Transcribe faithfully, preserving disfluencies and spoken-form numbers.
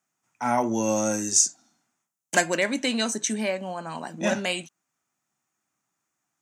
I was... Like, with everything else that you had going on, like, yeah. what made you...